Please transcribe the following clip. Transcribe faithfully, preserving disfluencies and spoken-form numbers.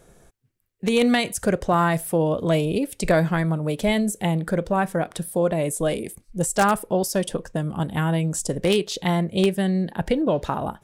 The inmates could apply for leave to go home on weekends and could apply for up to four days leave. The staff also took them on outings to the beach and even a pinball parlour.